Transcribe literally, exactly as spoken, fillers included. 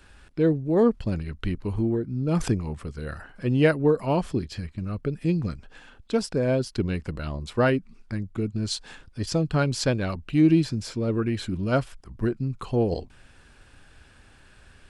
There were plenty of people who were nothing over there, and yet were awfully taken up in England, just as, to make the balance right, thank goodness, they sometimes send out beauties and celebrities who left the Britain cold.